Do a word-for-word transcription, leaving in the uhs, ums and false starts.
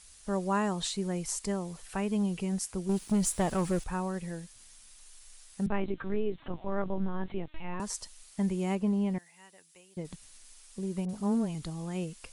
For a while she lay still, fighting against the weakness that overpowered her. And by degrees the horrible nausea passed, and the agony in her head abated, leaving only a dull ache.